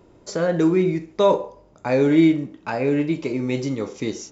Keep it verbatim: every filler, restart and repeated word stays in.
pasal the way you talk I already I already can imagine your face